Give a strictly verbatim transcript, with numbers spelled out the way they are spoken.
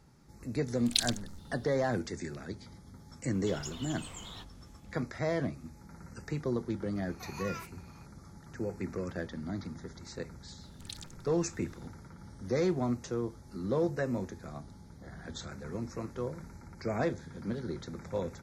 give them a, a day out, if you like, in the Isle of Man. Comparing the people that we bring out today to what we brought out in nineteen fifty-six, those people, they want to load their motor car outside their own front door, drive, admittedly, to the port